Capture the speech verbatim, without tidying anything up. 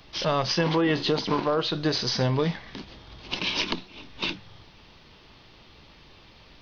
uh, assembly is just the reverse of disassembly.